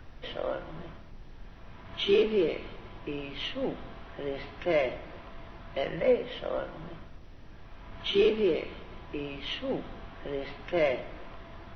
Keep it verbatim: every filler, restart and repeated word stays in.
Civie Iisu Hriste eleison. Civie Iisu Hriste